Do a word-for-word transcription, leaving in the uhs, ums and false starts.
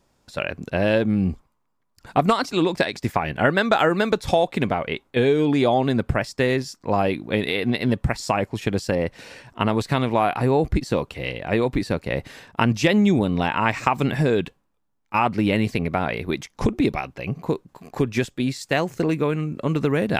Sorry. Um, I've not actually looked at X-Defiant. I remember I remember talking about it early on in the press days, like in, in the press cycle, should I say. And I was kind of like, I hope it's okay. I hope it's okay. And genuinely, I haven't heard hardly anything about it, which could be a bad thing. Could, could just be stealthily going under the radar.